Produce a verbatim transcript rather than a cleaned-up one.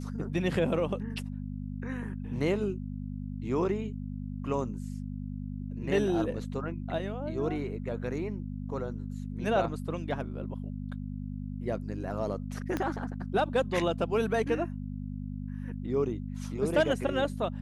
اديني خيارات. نيل، يوري، كلونز. نيل نيل ارمسترونج، ايوه ايوه يوري جاجارين، كولونز. مين نيل بقى؟ ارمسترونج يا حبيب قلب اخوك. يا ابن اللي غلط. لا بجد والله. طب قول الباقي كده. يوري يوري استنى استنى يا جاجارين. اسطى